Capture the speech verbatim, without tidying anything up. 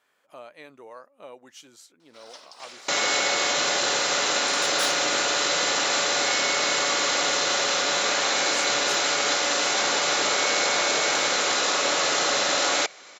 uh, Andor, uh, which is, you know, obviously.